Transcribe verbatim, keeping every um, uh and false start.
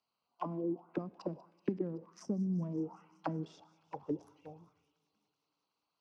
I got to figure some way out of it.